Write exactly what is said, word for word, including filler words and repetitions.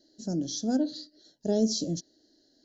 fan de soarch reitsje in